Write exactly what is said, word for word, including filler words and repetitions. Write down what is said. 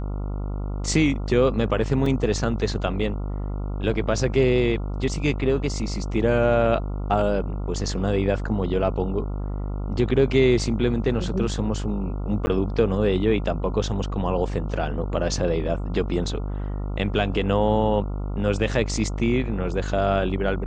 Sí, yo me parece muy interesante eso también. Lo que pasa que yo sí que creo que si existiera, ah, pues es una deidad como yo la pongo, yo creo que simplemente Ujú. nosotros somos un, un producto, ¿no? De ello y tampoco somos como algo central, ¿no? Para esa deidad, yo pienso. En plan que no nos deja existir, nos deja libre albedrío